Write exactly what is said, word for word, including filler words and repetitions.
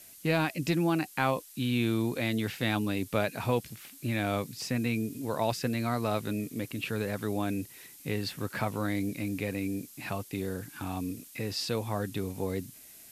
Yeah, I didn't want to out you and your family, but hope, you know, sending, we're all sending our love and making sure that everyone is recovering and getting healthier. Um, it is so hard to avoid